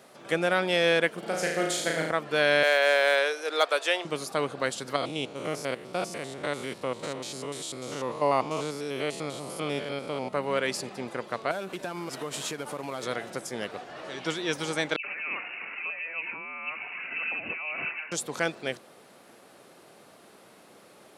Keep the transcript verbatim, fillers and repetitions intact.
Generalnie rekrutacja kończy się tak naprawdę lada dzień, bo zostały chyba jeszcze dwa dni. p w racing team kropka p l i tam zgłosić się do formularza rekrutacyjnego. Jest duże zainteresowanie. trzystu chętnych.